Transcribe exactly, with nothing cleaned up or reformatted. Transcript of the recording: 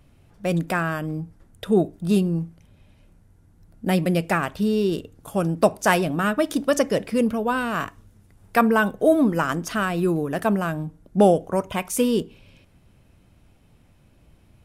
เป็นการถูกยิงในบรรยากาศที่คนตกใจอย่างมากไม่คิดว่าจะเกิดขึ้นเพราะว่ากำลังอุ้มหลานชายอยู่และกำลังโบกรถแท็กซี่